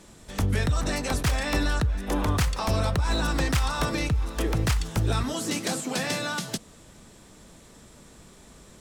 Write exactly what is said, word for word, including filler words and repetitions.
Ven, no tengas pena, ahora báilame, mami, la música suena.